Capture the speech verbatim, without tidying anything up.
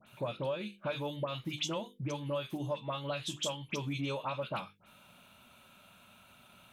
Qua tối, hãy gồm bằng thích nốt, dùng nói phù hợp mang lại xúc trong cho video avatar.